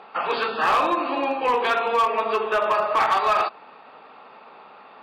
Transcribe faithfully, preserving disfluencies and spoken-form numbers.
Aku setahun mengumpulkan uang untuk dapat pahala.